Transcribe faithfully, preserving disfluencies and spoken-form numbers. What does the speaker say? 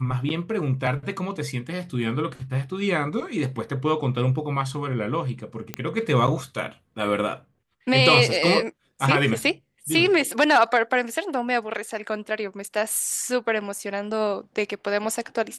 más bien preguntarte cómo te sientes estudiando lo que estás estudiando y después te puedo contar un poco más sobre la lógica, porque creo que te va a gustar, la verdad. Entonces, ¿cómo? Me, eh, Ajá, sí, dime, sí, sí, dime. me, bueno, para, para empezar no me aburres, al contrario, me estás súper emocionando de que podemos actualizar